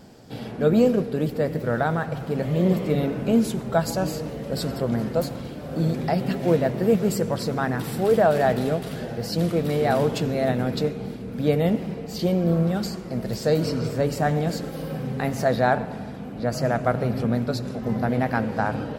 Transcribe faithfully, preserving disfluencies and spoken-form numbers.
Lo bien rupturista de este programa es que los niños tienen en sus casas los instrumentos y a esta escuela tres veces por semana, fuera de horario, de cinco y media a ocho y media de la noche, vienen cien niños entre seis y dieciséis años a ensayar, ya sea la parte de instrumentos o también a cantar.